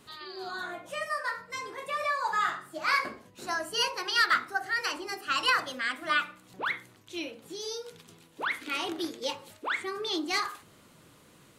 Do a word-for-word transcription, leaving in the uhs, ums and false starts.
哇，真的吗？那你快教教我吧。行，首先咱们要把做康乃馨的材料给拿出来，纸巾、彩笔、双面胶。